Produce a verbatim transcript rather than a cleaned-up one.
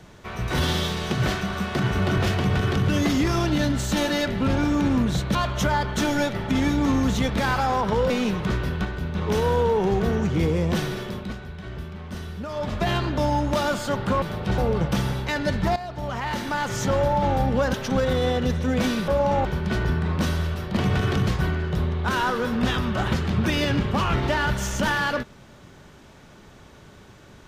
The Union City blues, I tried to refuse. You gotta hold me, oh yeah. November was so cold, and the devil had my soul when I was twenty-three. Oh, I remember being parked outside of